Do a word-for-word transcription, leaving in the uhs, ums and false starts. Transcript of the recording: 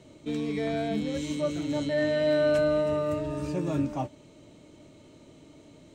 세번 값.